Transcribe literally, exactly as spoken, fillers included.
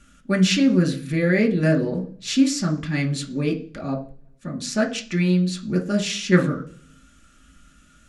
When she was very little, she sometimes waked up from such dreams with a shiver.